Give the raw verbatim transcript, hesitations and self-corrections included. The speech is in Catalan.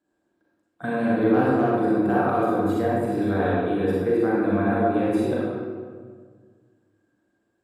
En arribar es va presentar als ancians d'Israel i després van demanar audiència.